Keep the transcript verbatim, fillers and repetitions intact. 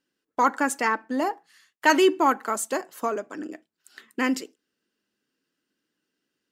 Podcast ஆப்பில் கதை பாட்காஸ்ட்டை ஃபாலோ பண்ணுங்கள். நன்றி.